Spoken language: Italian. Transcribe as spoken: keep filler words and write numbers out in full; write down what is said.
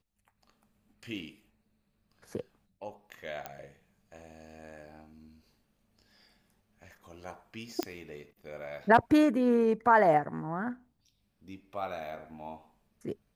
P. Sì. Ok. Ehm, ecco, la P sei lettere. La P di Palermo, eh? Di Palermo. Sì.